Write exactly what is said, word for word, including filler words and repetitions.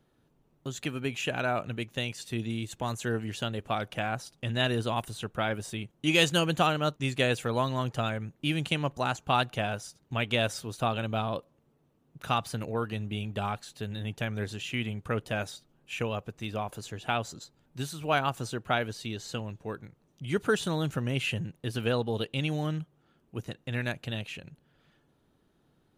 Let's give a big shout out and a big thanks to the sponsor of your Sunday podcast, and that is Officer Privacy. You guys know I've been talking about these guys for a long, long time. Even came up last podcast. My guest was talking about cops in Oregon being doxxed, and anytime there's a shooting, protests show up at these officers' houses. This is why Officer Privacy is so important. Your personal information is available to anyone with an internet connection.